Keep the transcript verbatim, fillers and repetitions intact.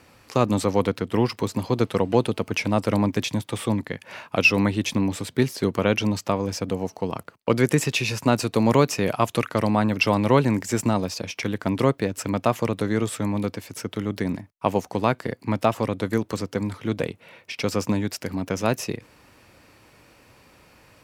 Складно заводити дружбу, знаходити роботу та починати романтичні стосунки, адже у магічному суспільстві упереджено ставилися до вовкулак. У дві тисячі шістнадцятому році авторка романів Джоан Ролінг зізналася, що лікантропія – це метафора до вірусу імунодефіциту людини, а вовкулаки – метафора до віл-позитивних людей, що зазнають стигматизації